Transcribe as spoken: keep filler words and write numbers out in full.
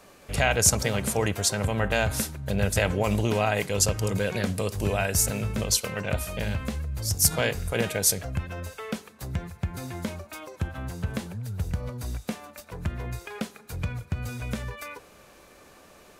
Cat is something like forty percent of them are deaf, and then if they have one blue eye, it goes up a little bit, and they have both blue eyes, then most of them are deaf. Yeah, so it's quite, quite interesting.